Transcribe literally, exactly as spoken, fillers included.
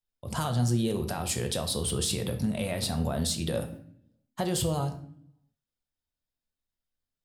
他好像是耶鲁大学的教授所写的跟 A I 相关系的，他就说啦，